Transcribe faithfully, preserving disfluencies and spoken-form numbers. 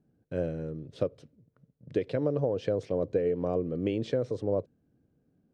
Så att det kan man ha en känsla av att det är i Malmö. Min känsla som har varit